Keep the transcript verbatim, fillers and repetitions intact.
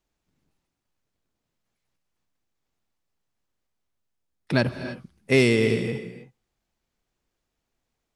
Claro. Eh,